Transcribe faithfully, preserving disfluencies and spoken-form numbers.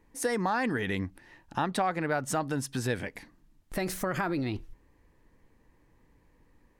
Say mind reading, I'm talking about something specific. Thanks for having me.